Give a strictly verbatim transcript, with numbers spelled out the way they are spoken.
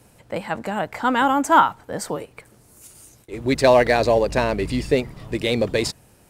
They have got to come out on top this week. We tell our guys all the time, if you think the game of baseball